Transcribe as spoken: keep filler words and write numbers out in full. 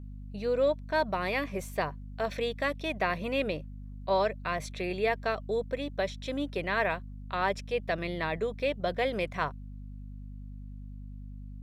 Europe का बायाँ हिस्सा, अफ़्रीका के दाहिने में, और आस्ट्रेलिया का ऊपरी पश्चिमी किनारा, आज के तमिलनाडु के बगल में था.